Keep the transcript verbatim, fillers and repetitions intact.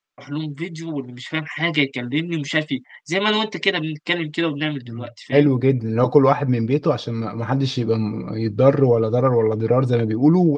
أفتح لهم فيديو واللي مش فاهم حاجة يكلمني ومش عارف إيه، زي ما أنا وأنت كده بنتكلم كده وبنعمل دلوقتي، فاهم؟ حلو جدًا، اللي هو كل واحد من بيته عشان ما ما حدش يبقى م يتضر ولا ضرر ولا ضرار زي ما بيقولوا،